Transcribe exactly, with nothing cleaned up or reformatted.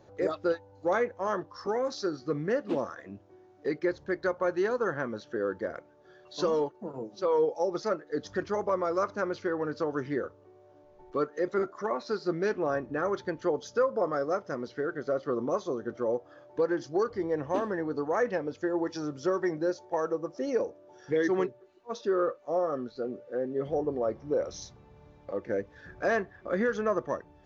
If yep. the right arm crosses the midline, it gets picked up by the other hemisphere again. So, oh. so all of a sudden, it's controlled by my left hemisphere when it's over here. But if it crosses the midline, now it's controlled still by my left hemisphere, because that's where the muscles are controlled, but it's working in harmony with the right hemisphere, which is observing this part of the field. Very so cool. When you cross your arms and, and you hold them like this, okay? And uh, here's another part.